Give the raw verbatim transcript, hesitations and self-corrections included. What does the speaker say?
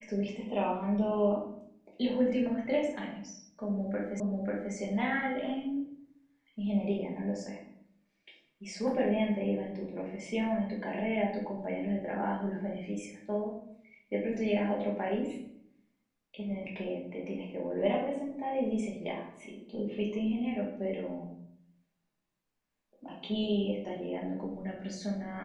estuviste trabajando los últimos tres años como, profe como profesional en ingeniería, no lo sé. Y súper bien te iba en tu profesión, en tu carrera, tus compañeros de trabajo, los beneficios, todo. De pronto llegas a otro país en el que te tienes que volver a presentar y dices, ya, sí, tú fuiste ingeniero, pero aquí estás llegando como una persona